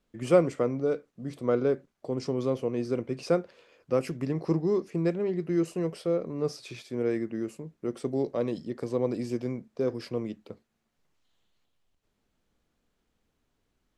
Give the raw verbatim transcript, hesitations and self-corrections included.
Güzelmiş. Ben de büyük ihtimalle konuşmamızdan sonra izlerim. Peki sen daha çok bilim kurgu filmlerine mi ilgi duyuyorsun yoksa nasıl çeşitli filmlere ilgi duyuyorsun? Yoksa bu hani yakın zamanda izlediğinde hoşuna mı gitti?